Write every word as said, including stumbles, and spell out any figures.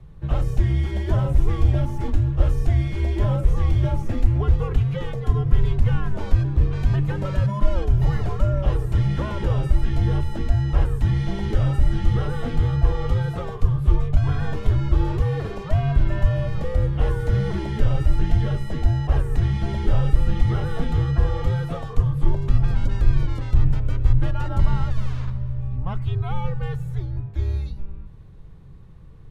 Así, así, así, así, así, así. Puertorriqueño, dominicano, metiéndole duro, fuego. Así, así, así, así, así, así. Imaginarme sin